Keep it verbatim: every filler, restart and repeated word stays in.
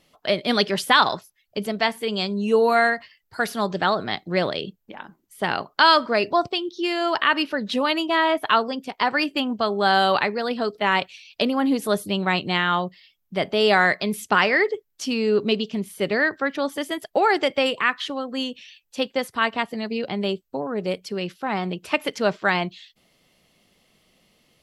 in, in like yourself. It's investing in your personal development, really. Yeah. So, oh, great. Well, thank you, Abby, for joining us. I'll link to everything below. I really hope that anyone who's listening right now, that they are inspired to maybe consider virtual assistants, or that they actually take this podcast interview and they forward it to a friend, they text it to a friend